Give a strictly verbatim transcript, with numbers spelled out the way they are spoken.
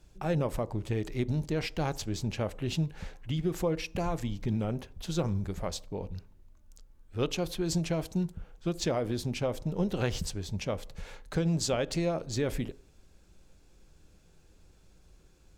einer Fakultät, eben der staatswissenschaftlichen, liebevoll STAVI genannt, zusammengefasst worden. Wirtschaftswissenschaften, Sozialwissenschaften und Rechtswissenschaft können seither sehr viel